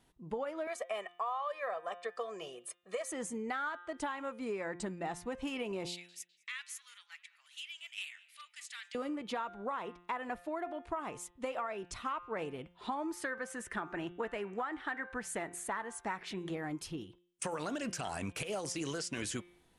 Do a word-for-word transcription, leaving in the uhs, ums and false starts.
boilers, and all your electrical needs. This is not the time of year to mess with heating issues. Absolute Electrical Heating and Air, focused on doing the job right at an affordable price. They are a top-rated home services company with a one hundred percent satisfaction guarantee. For a limited time, K L Z listeners who